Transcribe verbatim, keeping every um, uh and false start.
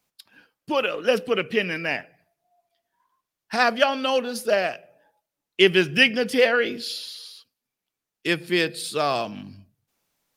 put a, let's put a pin in that. Have y'all noticed that if it's dignitaries, if it's um,